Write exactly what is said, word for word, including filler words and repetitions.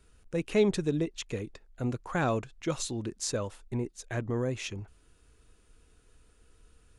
They came to the Lich Gate, and the crowd jostled itself in its admiration.